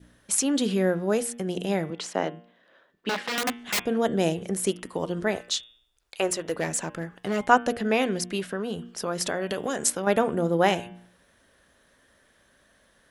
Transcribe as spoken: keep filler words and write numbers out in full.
I seemed to hear a voice in the air which said, "Be firm, happen what may, and seek the golden branch," answered the grasshopper, and I thought the command must be for me, so I started at once, though I don't know the way.